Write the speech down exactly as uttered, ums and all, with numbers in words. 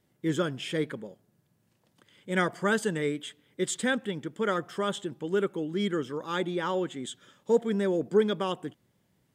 is unshakable. In our present age, it's tempting to put our trust in political leaders or ideologies, hoping they will bring about the